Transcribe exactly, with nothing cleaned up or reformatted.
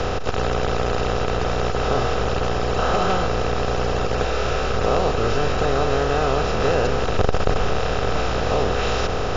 Well, if there's anything on there now, it's dead. Oh,